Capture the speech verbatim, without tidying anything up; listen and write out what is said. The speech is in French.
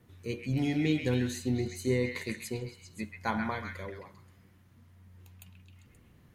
est inhumé dans le cimetière chrétien de Tamagawa.